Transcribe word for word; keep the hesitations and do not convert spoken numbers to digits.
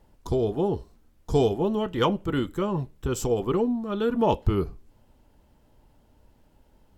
Kåva. Kåven ble jevnt bruket til soverom eller matbu.